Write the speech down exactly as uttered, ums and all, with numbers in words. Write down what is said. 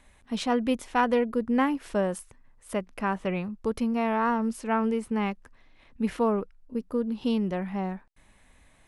"I shall bid father good night first," said Catherine, putting her arms round his neck before we could hinder her.